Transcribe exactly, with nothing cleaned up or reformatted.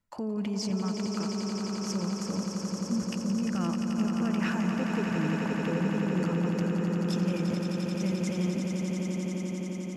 氷島とか、そうそう海がやっぱり、はい、北部のことがまた綺麗で全然